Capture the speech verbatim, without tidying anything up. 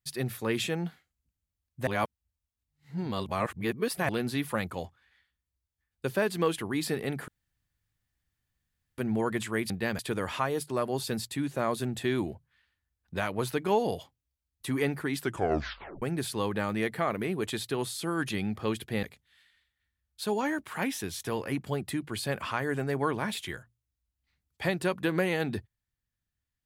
inflation. Hmm, Lindsay Frankel. The Fed's most recent increase in mortgage rates endemic to their highest level since two thousand two. That was the goal, to increase the cost to slow down the economy, which is still surging post-panic. So why are prices still eight point two percent higher than they were last year? Pent-up demand.